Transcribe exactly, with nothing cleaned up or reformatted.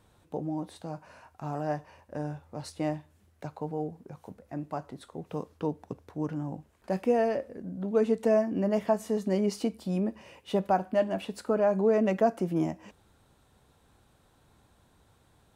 pomoct, a, ale e, vlastně takovou jakoby empatickou, to, tou podpůrnou. Také důležité nenechat se znejistit tím, že partner na všecko reaguje negativně.